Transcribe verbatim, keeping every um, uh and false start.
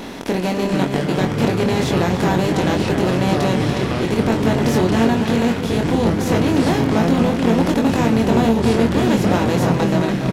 කරගැනීම එකක් කරගෙන ශ්‍රී ලංකාවේ ජනාධිපතිවරණයට ඉදිරිපත් වන්නට සූදානම් කියලා කියපු සැනින්ද මතුවන ප්‍රමුඛතම කාරණේ තමයි ඔහුගේ මේ පුරවැසිභාවය සම්බන්ධව